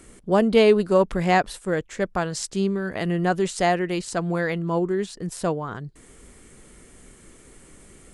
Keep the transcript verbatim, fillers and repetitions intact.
One day we go perhaps for a trip on a steamer, and another Saturday somewhere in motors, and so on.